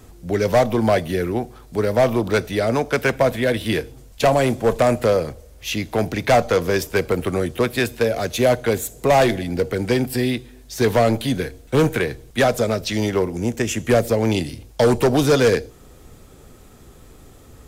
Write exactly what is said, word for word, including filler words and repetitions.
Bulevardul Magheru, Bulevardul Brătianu către Patriarhie. Cea mai importantă și complicată veste pentru noi toți este aceea că splaiul Independenței se va închide între Piața Națiunilor Unite și Piața Unirii. Autobuzele